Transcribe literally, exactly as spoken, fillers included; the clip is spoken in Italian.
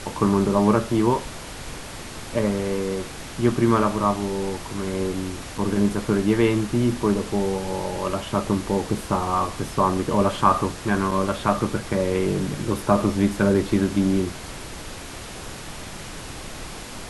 col mondo lavorativo. E io prima lavoravo come organizzatore di eventi, poi dopo ho lasciato un po' questa- questo ambito, ho lasciato, mi hanno lasciato perché lo Stato svizzero ha deciso di